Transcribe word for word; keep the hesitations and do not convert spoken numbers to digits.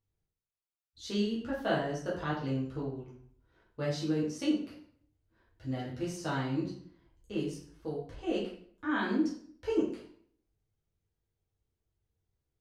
She prefers the paddling pool, where she won't sink. Penelope's sound is for pig and pink.